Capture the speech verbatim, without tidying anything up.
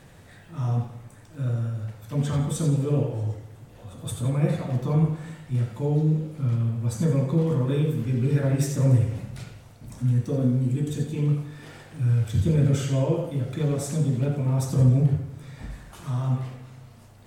A v tom článku se mluvilo o, o stromech a o tom, jakou vlastně velkou roli v Bibli hrají stromy. Mně to nikdy předtím, předtím nedošlo, jak je vlastně Bible plná stromů. A